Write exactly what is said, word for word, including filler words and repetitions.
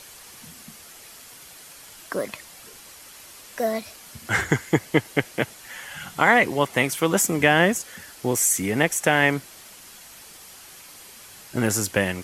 Good. Good. All right. Well, thanks for listening, guys. We'll see you next time. And this has been